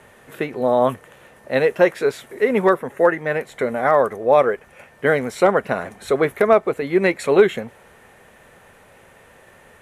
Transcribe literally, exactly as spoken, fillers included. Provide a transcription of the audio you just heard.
feet long, and it takes us anywhere from forty minutes to an hour to water it during the summertime. So we've come up with a unique solution.